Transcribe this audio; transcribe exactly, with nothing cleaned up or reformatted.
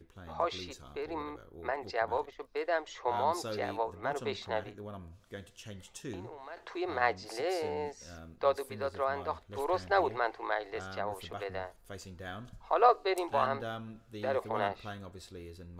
پاشید بریم من جوابشو بدم شما هم جواب منو بشنوید. این اومد توی مجلس داد و بیداد رو انداخت. درست نبود من تو مجلس جوابشو بدم. حالا بریم با هم در خونش.